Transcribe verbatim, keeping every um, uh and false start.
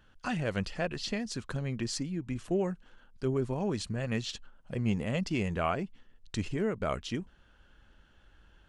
I haven't had a chance of coming to see you before, though we've always managed, I mean Auntie and I, to hear about you."